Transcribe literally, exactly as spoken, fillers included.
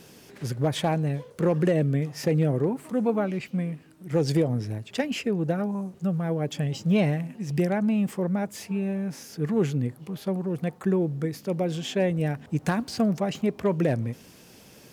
Zgłaszane problemy seniorów próbowaliśmy rozwiązać. Część się udało, no mała część nie. Zbieramy informacje z różnych, bo są różne kluby, stowarzyszenia i tam są właśnie problemy.